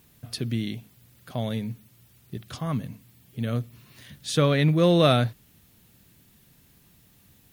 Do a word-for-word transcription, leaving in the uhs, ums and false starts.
to be calling it common, you know. So, and we'll uh,